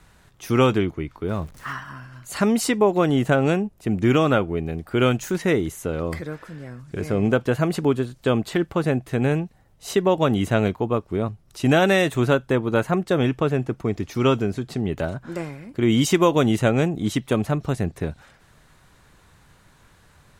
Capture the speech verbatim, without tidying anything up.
줄어들고 있고요. 아. 삼십억 원 이상은 지금 늘어나고 있는 그런 추세에 있어요. 그렇군요. 그래서 예. 응답자 삼십오 점 칠 퍼센트는 십억 원 이상을 꼽았고요. 지난해 조사 때보다 삼 점 일 퍼센트포인트 줄어든 수치입니다. 네. 그리고 이십억 원 이상은 이십 점 삼 퍼센트.